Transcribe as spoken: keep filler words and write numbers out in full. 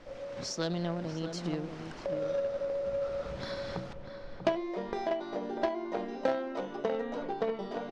Just let me know what I need to do.